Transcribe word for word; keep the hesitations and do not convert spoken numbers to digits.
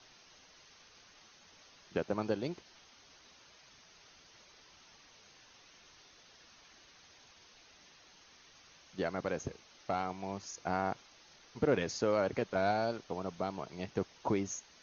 Ya te mandé el link. Ya me aparece. Vamos a progreso, a ver qué tal, cómo nos vamos en estos quiz